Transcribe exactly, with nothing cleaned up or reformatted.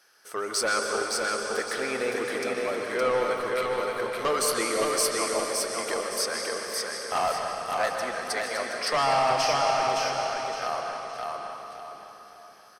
For example, example, the cleaning would be done by the girl, the cooking by the cook. Mostly, obviously, obviously, you go and say, go and say. Um, and, you know, taking out the trash, um, um,